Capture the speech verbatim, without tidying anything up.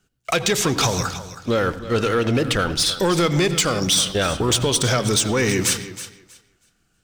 a different color. Or, or, the, or the midterms. Or the midterms. Yeah. We're supposed to have this wave.